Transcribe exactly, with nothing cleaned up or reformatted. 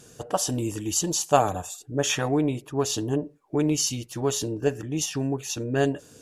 Aṭas n yidlisen s taɛrabt, maca win yettwassnen, win i s-yettwassen d adlis umi semman